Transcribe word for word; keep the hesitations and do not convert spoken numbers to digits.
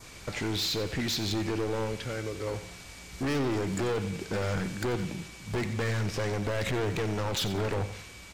uh, pieces he did a long time ago. Really a good, uh, good big band thing. And back here again, Nelson Riddle.